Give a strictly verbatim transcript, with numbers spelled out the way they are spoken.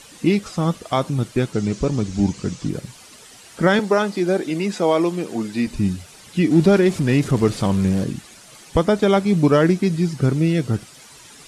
एक साथ आत्महत्या करने पर मजबूर कर दिया। क्राइम ब्रांच इधर इन्हीं सवालों में उलझी थी कि उधर एक नई खबर सामने आई। पता चला कि बुराड़ी के जिस घर में यह घट